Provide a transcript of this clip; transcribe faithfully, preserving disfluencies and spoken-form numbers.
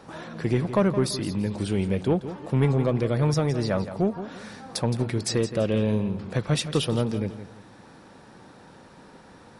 그게 효과를 볼 수 있는 구조임에도 국민공감대가 형성이 되지 않고 정부 교체에 따른 백팔십 도 전환되는